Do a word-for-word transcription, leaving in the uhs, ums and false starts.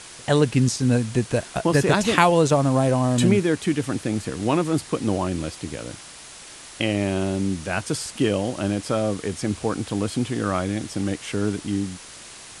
elegance and the, the, the, well, that see, the I towel think, is on the right arm. To and, me, there are two different things here. One of them is putting the wine list together. And that's a skill, and it's a, it's important to listen to your audience and make sure that you